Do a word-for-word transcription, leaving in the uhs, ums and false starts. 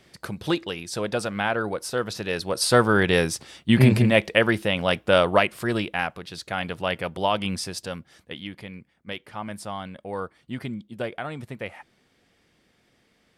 completely. So it doesn't matter what service it is, what server it is. You can mm-hmm. connect everything, like the Write Freely app, which is kind of like a blogging system that you can make comments on, or you can like I don't even think they